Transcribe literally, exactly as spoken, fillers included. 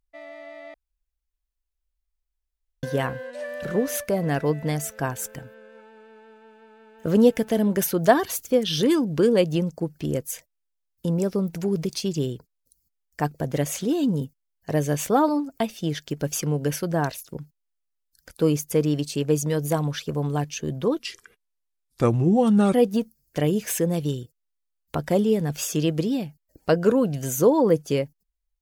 Я. Русская народная сказка. В некотором государстве жил-был один купец. Имел он двух дочерей. Как подросли они, разослал он афишки по всему государству. Кто из царевичей возьмет замуж его младшую дочь, тому она родит троих сыновей. По колено в серебре, по грудь в золоте,